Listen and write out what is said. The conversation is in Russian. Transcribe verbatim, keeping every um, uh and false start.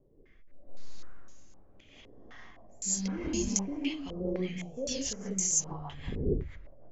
Смотреть холодное сердце два.